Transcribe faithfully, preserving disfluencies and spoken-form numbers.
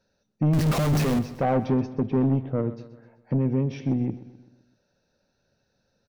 These contents digest the jelly coat and eventually